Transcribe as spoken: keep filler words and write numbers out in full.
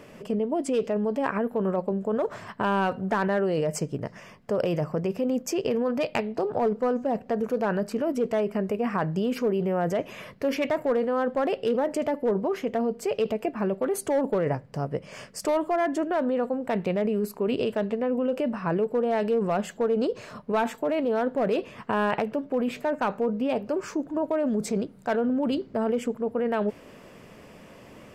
দেখে নেব যে এটার মধ্যে আর কোনো রকম কোনো দানা রয়ে গেছে কিনা। তো এই দেখো দেখে নিচ্ছি, এর মধ্যে একদম অল্প অল্প একটা দুটো দানা ছিল যেটা এখান থেকে হাত দিয়ে সরিয়ে নেওয়া যায়। তো সেটা করে নেওয়ার পরে এবার যেটা করব সেটা হচ্ছে এটাকে ভালো করে স্টোর করে রাখতে হবে। স্টোর করার জন্য আমি এরকম কন্টেনার ইউজ করি। এই কন্টেনারগুলোকে ভালো করে আগে ওয়াশ করে নিই। ওয়াশ করে নেওয়ার পরে একদম পরিষ্কার কাপড় দিয়ে একদম শুকনো করে মুছে নিই, কারণ মুড়ি নাহলে শুকনো করে না